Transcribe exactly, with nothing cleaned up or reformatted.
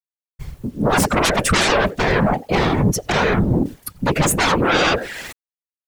was quite weird, and um, because they were